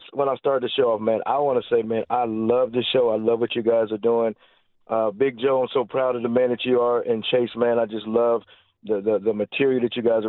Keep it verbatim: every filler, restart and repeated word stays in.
when I started the show off, man, I want to say, man, I love this show. I love what you guys are doing. Uh, Big Joe, I'm so proud of the man that you are. And Chase, man, I just love the, the, the material that you guys are